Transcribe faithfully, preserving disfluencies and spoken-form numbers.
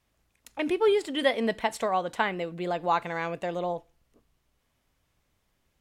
And people used to do that in the pet store all the time. They would be like walking around with their little